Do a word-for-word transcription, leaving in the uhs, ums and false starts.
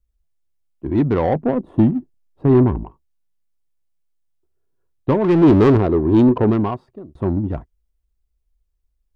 Du är bra på att sy, säger mamma. Dagen innan Halloween kommer masken som Jack